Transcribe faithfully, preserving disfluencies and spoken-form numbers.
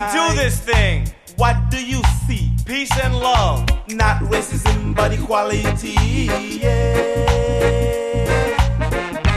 Do this thing. What do you see? Peace and love. Not racism, but equality. Yeah.